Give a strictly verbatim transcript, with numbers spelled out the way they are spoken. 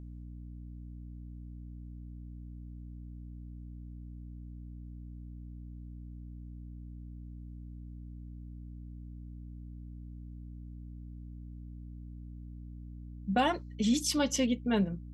Ben hiç maça gitmedim.